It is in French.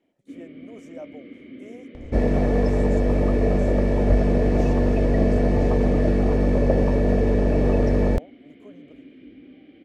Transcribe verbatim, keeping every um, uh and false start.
qui est nauséabond. Et